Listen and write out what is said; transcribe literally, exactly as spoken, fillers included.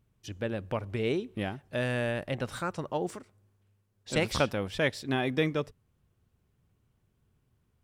Ze bellen Barbé. Ja. Uh, en dat gaat dan over seks? Het gaat over seks. Nou, ik denk dat